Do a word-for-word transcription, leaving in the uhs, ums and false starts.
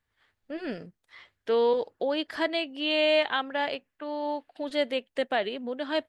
হুম। তো ওইখানে গিয়ে আমরা একটু খুঁজে দেখতে পারি, মনে হয়